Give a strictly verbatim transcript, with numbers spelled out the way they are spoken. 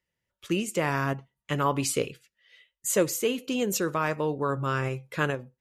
please dad, and I'll be safe. So safety and survival were my kind of